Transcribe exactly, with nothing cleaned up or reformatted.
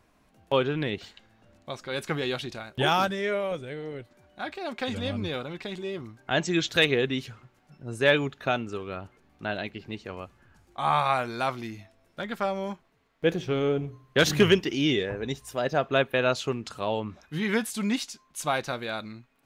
Heute nicht. Was kommt? Jetzt kommt wieder Yoshi-Teil. Ja, Neo, sehr gut. Okay, damit kann ich ja, leben, Mann. Neo, damit kann ich leben. Einzige Strecke, die ich sehr gut kann sogar. Nein, eigentlich nicht, aber... Ah, lovely. Danke, Famo. Bitteschön. Josh gewinnt eh. Wenn ich Zweiter bleib, wäre das schon ein Traum. Wie willst du nicht Zweiter werden?